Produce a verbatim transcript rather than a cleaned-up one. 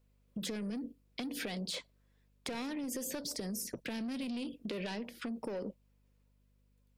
German and French. Tar is a substance primarily derived from coal.